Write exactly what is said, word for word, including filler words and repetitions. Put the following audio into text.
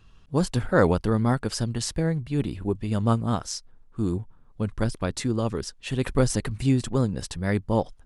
was to her what the remark of some despairing beauty would be among us, who, when pressed by two lovers, should express a confused willingness to marry both.